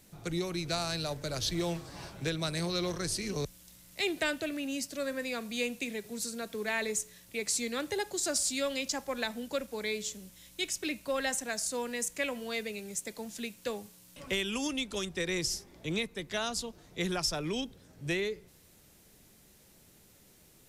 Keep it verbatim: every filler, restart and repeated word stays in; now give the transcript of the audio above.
Prioridad en la operación del manejo de los residuos. En tanto, el ministro de Medio Ambiente y Recursos Naturales reaccionó ante la acusación hecha por la Jun Corporation y explicó las razones que lo mueven en este conflicto. El único interés en este caso es la salud de